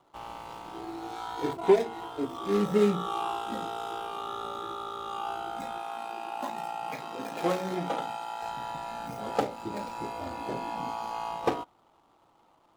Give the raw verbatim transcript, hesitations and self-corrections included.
It's quick, it's easy, it's clean.